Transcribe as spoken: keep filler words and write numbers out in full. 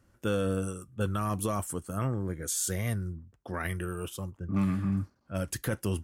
the the knobs off with, I don't know, like a sand grinder or something, mm-hmm. uh, to cut those